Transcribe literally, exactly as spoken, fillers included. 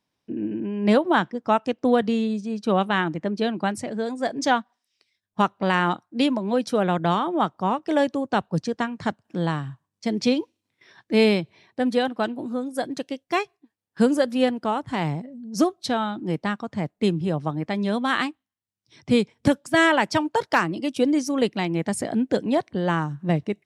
nếu mà cứ có cái tour đi, đi chùa Ba Vàng thì Tâm Trí Hoàn Quán sẽ hướng dẫn cho. Hoặc là đi một ngôi chùa nào đó mà có cái nơi tu tập của chư tăng thật là chân chính, thì Tâm Trí Hoàn Quán cũng hướng dẫn cho cái cách hướng dẫn viên có thể giúp cho người ta có thể tìm hiểu và người ta nhớ mãi. Thì thực ra là trong tất cả những cái chuyến đi du lịch này, người ta sẽ ấn tượng nhất là về cái